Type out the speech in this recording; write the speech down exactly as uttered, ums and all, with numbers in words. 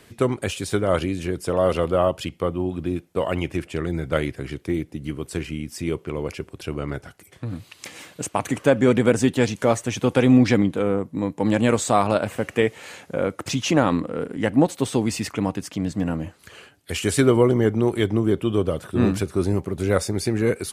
Tom ještě se dá říct, že je celá řada případů, kdy to ani ty včely nedají, takže ty, ty divoce žijící opylovače potřebujeme taky. Hmm. Zpátky k té biodiverzitě, říkala jste, že to tady může mít e, poměrně rozsáhlé efekty. E, k příčinám, jak moc to souvisí s klimatickými změnami? Ještě si dovolím jednu, jednu větu dodat k tomu hmm. předchozímu, protože já si myslím, že